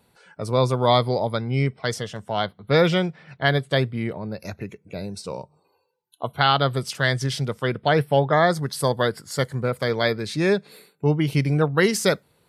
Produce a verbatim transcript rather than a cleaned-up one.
as well as the arrival of a new PlayStation five version and its debut on the Epic Game Store. A part of its transition to free-to-play, Fall Guys, which celebrates its second birthday later this year, will be hitting the reset